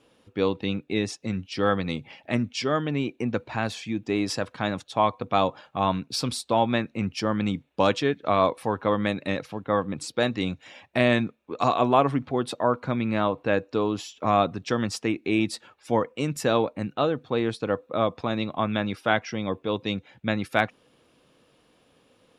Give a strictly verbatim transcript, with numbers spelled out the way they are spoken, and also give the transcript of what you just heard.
building is in Germany. And Germany in the past few days have kind of talked about um, some stallment in Germany budget uh, for government uh, for government spending. And a, a lot of reports are coming out that those uh, the German state aids for Intel and other players that are uh, planning on manufacturing or building manufacturing